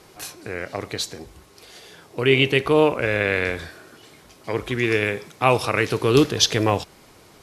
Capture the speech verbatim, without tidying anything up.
aurkezten. Hori egiteko aurkibide hau jarraituko dut, eskema hau